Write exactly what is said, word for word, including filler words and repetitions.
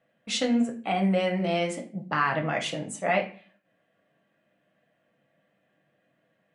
emotions, and then there's bad emotions, right?